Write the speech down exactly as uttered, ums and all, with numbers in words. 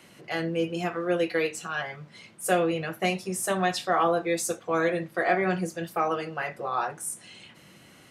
and made me have a really great time. So, you know, thank you so much for all of your support and for everyone who's been following my blogs.